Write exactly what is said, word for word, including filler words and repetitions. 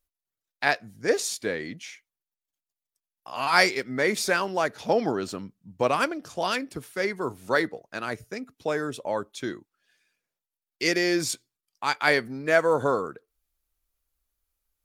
at this stage, I it may sound like homerism, but I'm inclined to favor Vrabel, and I think players are too. It is, I, I have never heard